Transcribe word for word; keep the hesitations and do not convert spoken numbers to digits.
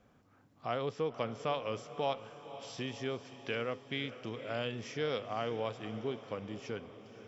I also consulted a sport physiotherapist to ensure I was in good condition